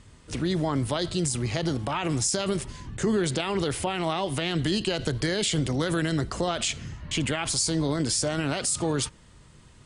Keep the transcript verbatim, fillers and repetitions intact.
three one Vikings as we head to the bottom of the seventh. Cougars down to their final out. Van Beek at the dish and delivering in the clutch. She drops a single into center. That scores